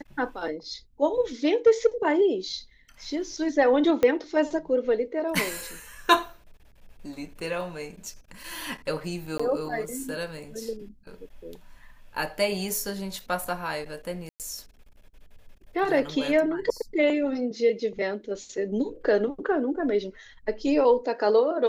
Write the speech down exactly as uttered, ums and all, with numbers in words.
rapaz. Como venta esse país? Jesus, é onde o vento faz a curva, literalmente. Literalmente. É horrível, Meu eu, país, sinceramente. Eu- até isso a gente passa raiva, até nisso. Cara, Já não aqui eu aguento nunca mais. peguei um dia de vento assim. Nunca, nunca, nunca mesmo. Aqui ou tá calor